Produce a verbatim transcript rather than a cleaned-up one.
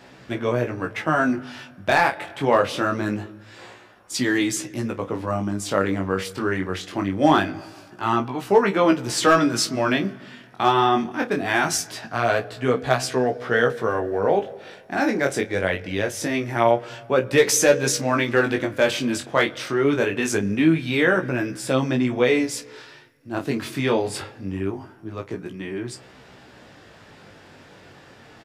I'm going to go ahead and return back to our sermon series in the book of Romans, starting in verse three, verse twenty-one. Um, but before we go into the sermon this morning, um, I've been asked uh, to do a pastoral prayer for our world, and I think that's a good idea, seeing how what Dick said this morning during the confession is quite true, that it is a new year, but in so many ways, nothing feels new. We look at the news.